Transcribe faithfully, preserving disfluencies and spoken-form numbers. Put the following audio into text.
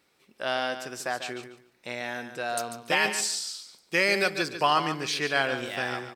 uh, to the statue, and um, that's they end up just bombing the shit out of the yeah. thing.